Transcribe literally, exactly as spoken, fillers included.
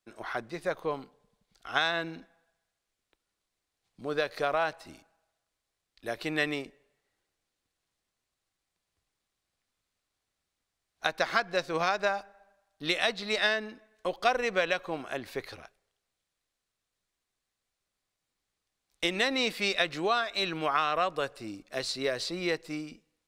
أحدثكم عن مذكراتي، لكنني أتحدث هذا لأجل أن أقرب لكم الفكرة. إنني في أجواء المعارضة السياسية